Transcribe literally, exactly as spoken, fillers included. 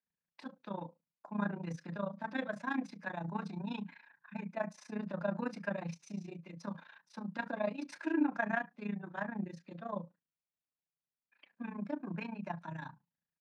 ちょっと困るんですけど、例えばさんじからごじに配達するとか、ごじからしちじって、そうそう、だからいつ来るのかなっていうのがあるんですけど、うん、でも便利だから。